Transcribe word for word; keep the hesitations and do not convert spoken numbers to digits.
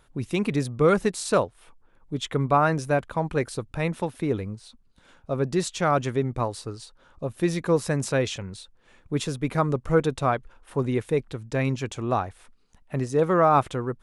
We think it is birth itself, which combines that complex of painful feelings, of a discharge of impulses, of physical sensations, which has become the prototype for the effect of danger to life, and is ever after